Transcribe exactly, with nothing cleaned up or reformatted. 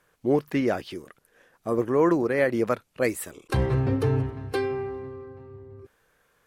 மூர்த்தி ஆகியோர். அவர்களோடு உரையாடியவர் ரைசல்.